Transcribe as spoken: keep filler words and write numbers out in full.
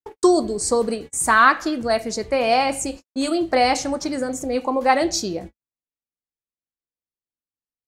tudo sobre saque do F G T S e o empréstimo utilizando esse meio como garantia.